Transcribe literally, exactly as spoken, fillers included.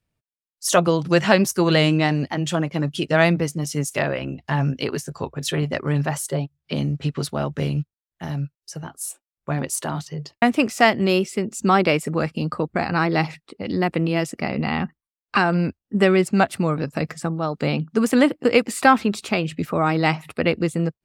struggled with homeschooling and, and trying to kind of keep their own businesses going, um, it was the corporates really that were investing in people's well-being. Um, so that's where it started. I think certainly since my days of working in corporate, and I left eleven years ago now, um, there is much more of a focus on well-being. There was a little, it was starting to change before I left, but it was in the